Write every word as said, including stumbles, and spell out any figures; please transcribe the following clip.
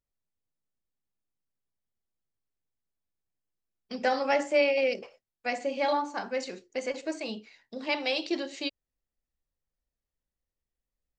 Então não vai ser. Vai ser relançado. Vai, ser- vai ser tipo assim, um remake do filme.